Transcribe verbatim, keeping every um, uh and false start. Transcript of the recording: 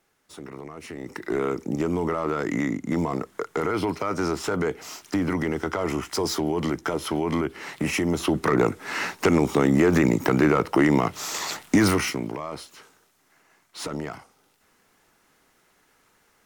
Sam gradonačelnik jednog grada i imam rezultate za sebe, ti drugi neka kažu što su vodili, kad su vodili i čime su upravljali. Trenutno jedini kandidat koji ima izvršnu vlast sam ja.